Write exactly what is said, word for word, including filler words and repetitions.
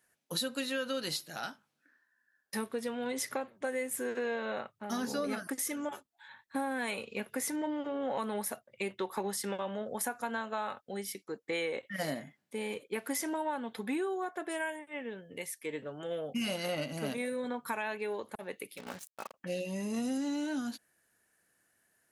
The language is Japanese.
お食事はどうでした？食事も美味しかったです。ああ、そうなんです。屋久島、はい。屋久島も、あの、おさ、えっと、鹿児島もお魚が美味しくて、ええ、で、屋久島はあの、トビウオが食べられるんですけれども、ええ、トビウオの唐揚げを食べてきました。ええー、